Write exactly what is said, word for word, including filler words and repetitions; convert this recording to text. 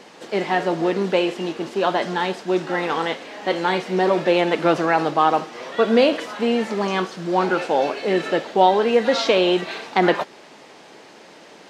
It has a wooden base, and you can see all that nice wood grain on it, that nice metal band that goes around the bottom. What makes these lamps wonderful is the quality of the shade and the